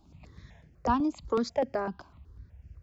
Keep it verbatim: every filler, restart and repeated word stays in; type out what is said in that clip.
танец просто так